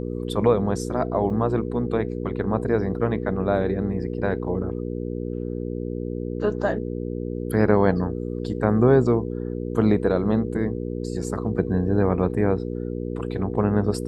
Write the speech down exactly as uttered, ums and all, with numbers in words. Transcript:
Solo demuestra aún más el punto de que cualquier materia sincrónica no la deberían ni siquiera de cobrar. Total. Pero bueno, quitando eso, pues literalmente, si estas competencias evaluativas, ¿por qué no ponen esos